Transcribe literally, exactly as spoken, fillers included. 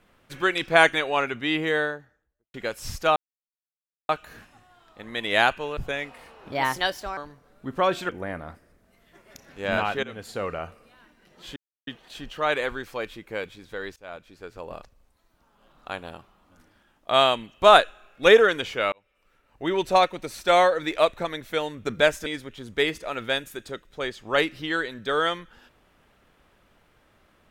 Brittany Packnett wanted to be here. She got stuck in Minneapolis, I think. Yeah. A snowstorm. We probably should have Atlanta. Yeah. Not Minnesota. She, she she tried every flight she could. She's very sad. She says hello. I know. Um, but later in the show, we will talk with the star of the upcoming film, The Best of These, which is based on events that took place right here in Durham.